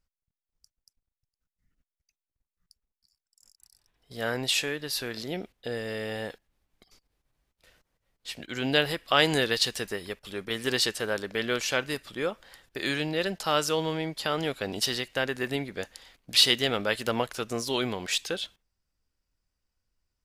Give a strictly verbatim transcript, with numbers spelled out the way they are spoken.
Yani şöyle söyleyeyim. eee, şimdi ürünler hep aynı reçetede yapılıyor. Belli reçetelerle, belli ölçülerde yapılıyor. Ve ürünlerin taze olmama imkanı yok. Hani içeceklerde dediğim gibi bir şey diyemem. Belki damak tadınıza uymamıştır.